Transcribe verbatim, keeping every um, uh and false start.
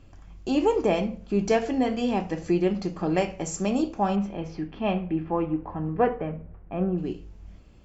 Even then, you definitely have the freedom to collect as many points as you can before you convert them anyway.